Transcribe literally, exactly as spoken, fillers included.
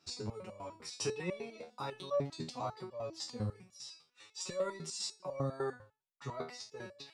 Stone Dogs. Today I'd like to talk about steroids. Steroids are drugs that